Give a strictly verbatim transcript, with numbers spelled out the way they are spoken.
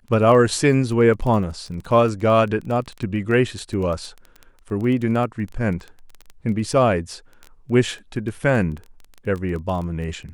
But our sins weigh upon us, and cause God not to be gracious to us, for we do not repent, and besides, wish to defend every abomination.